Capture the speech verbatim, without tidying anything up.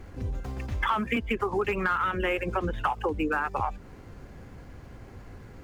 transitievergoeding naar aanleiding van de starthulp die we hebben af.